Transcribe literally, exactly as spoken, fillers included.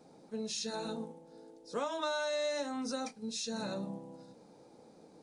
And shout, throw my hands up and shout.